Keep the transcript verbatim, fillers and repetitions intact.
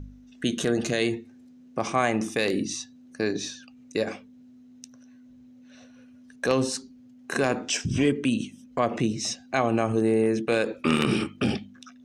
be killing K behind FaZe, because yeah, Ghost got trippy R Ps. I don't know who it is, but